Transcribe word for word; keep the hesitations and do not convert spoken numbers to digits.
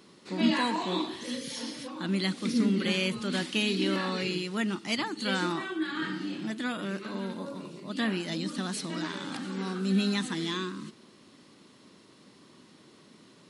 un poco. A mí las costumbres, todo aquello, y bueno, era otra, otra, otra vida. Yo estaba sola, no, mis niñas allá.